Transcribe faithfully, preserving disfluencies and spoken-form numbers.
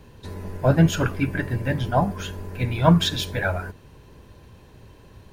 Poden sortir pretendents nous que ni hom s'esperava.